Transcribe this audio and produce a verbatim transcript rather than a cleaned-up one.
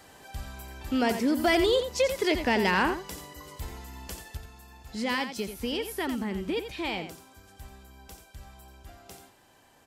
मधुबनी चित्रकला राज्य से संबंधित है।